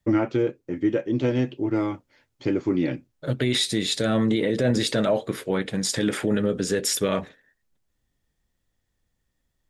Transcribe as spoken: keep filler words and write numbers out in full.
hatte, entweder Internet oder telefonieren. Richtig, da haben die Eltern sich dann auch gefreut, wenn das Telefon immer besetzt war.